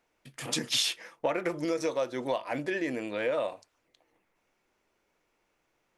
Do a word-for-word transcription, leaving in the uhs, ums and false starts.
갑자기 와르르 무너져가지고 안 들리는 거예요.